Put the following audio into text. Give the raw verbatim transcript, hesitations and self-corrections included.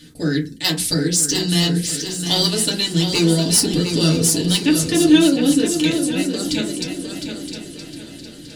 awkward at first, and then all of a sudden, like, they were all super close, and like that's kind of how it was as kids. And I loved how they did.